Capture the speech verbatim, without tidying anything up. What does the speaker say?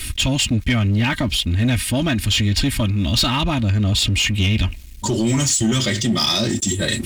Torsten Bjørn Jacobsen. Han er formand for Psykiatrifonden, og så arbejder han også som psykiater. Corona fylder rigtig meget i de her